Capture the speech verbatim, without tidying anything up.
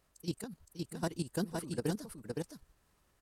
Iken, Iken, har Iken, har fuglebrettet.